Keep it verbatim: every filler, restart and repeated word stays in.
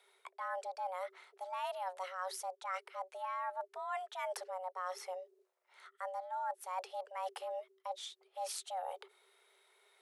Down to dinner, the lady of the house said Jack had the air of a born gentleman about him, and the Lord said he'd make him a his steward.